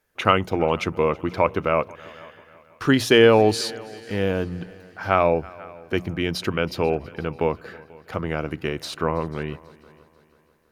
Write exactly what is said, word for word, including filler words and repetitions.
trying to launch a book. We talked about pre-sales and how they can be instrumental in a book coming out of the gate strongly.